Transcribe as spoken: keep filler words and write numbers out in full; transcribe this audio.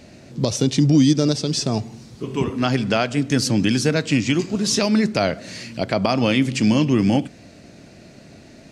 bastante imbuída nessa missão. Doutor, na realidade, a intenção deles era atingir o policial militar. Acabaram aí vitimando o irmão.